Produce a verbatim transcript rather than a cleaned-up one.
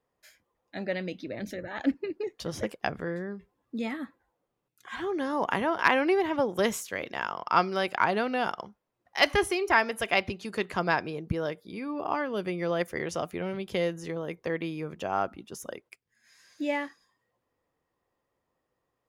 I'm gonna make you answer that. Just like ever. Yeah. I don't know. I don't I don't even have a list right now. I'm like, I don't know. At the same time, it's like, I think you could come at me and be like, you are living your life for yourself. You don't have any kids. You're like thirty. You have a job. You just like. Yeah.